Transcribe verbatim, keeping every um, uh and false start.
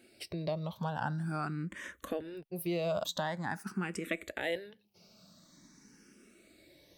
dann nochmal anhören kommen. Wir steigen einfach mal direkt ein.